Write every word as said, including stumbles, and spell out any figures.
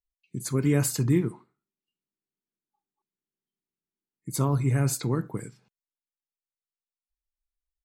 It's what he has to do. It's all he has to work with.